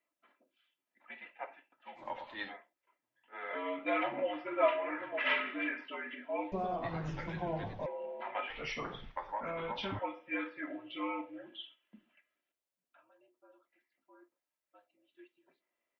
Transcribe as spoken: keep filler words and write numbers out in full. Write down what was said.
Die Kritik hat sich bezogen auf den Ce considerați utilă mult?